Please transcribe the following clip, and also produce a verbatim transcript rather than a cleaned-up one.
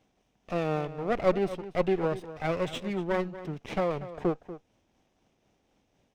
And what I did, I did was I actually went to try and cook